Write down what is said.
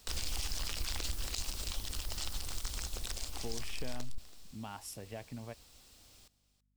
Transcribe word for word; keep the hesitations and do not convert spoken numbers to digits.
Poxa, massa, já que não vai...